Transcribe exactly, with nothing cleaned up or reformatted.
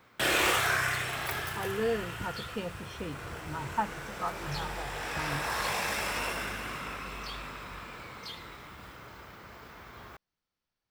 I learned how to care for sheep, and I had forgotten how that's done.